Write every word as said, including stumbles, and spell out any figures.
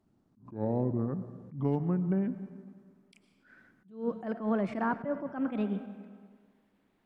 Car है, government ने जो अल्कोहल है शराब पे वो कम करेगी।